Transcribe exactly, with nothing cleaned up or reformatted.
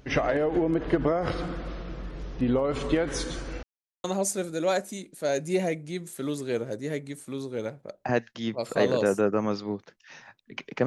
Eieruhr mitgebracht. Die läuft jetzt. انا هصرف دلوقتي فدي هتجيب فلوس غيرها، دي هتجيب فلوس غيرها هتجيب. ايوه ده فخلاص ده ده مظبوط. ك-